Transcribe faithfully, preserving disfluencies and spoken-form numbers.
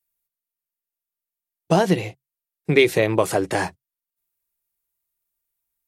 Padre, dice en voz alta.